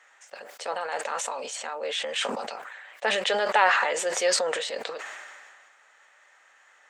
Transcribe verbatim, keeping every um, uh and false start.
叫他来打扫一下卫生什么的。但是真的带孩子接送这些都